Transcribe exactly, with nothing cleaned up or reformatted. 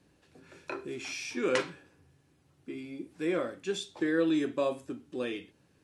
They should be, they are just barely above the blade.